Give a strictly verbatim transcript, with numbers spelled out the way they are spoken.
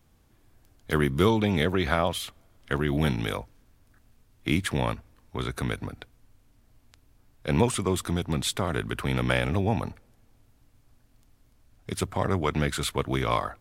Every building, every house, every windmill, each one was a commitment. And most of those commitments started between a man and a woman. It's a part of what makes us what we are.